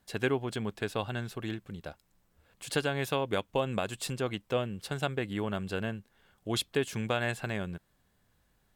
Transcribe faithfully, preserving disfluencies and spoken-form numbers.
제대로 보지 못해서 하는 소리일 뿐이다. 주차장에서 몇 번 마주친 적 있던 천삼백이 호 남자는 오십 대 중반의 사내였는데